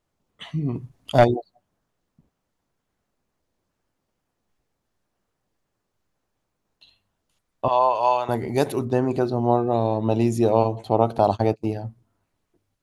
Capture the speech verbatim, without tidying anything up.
إمم، أيوه. آه، آه، أنا ج جات قدّامي كذا مرّة ماليزيا آه، اتفرّجت على حاجات ليها.